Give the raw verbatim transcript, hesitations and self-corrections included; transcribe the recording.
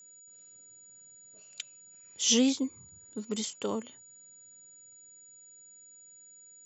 жизнь в бристоле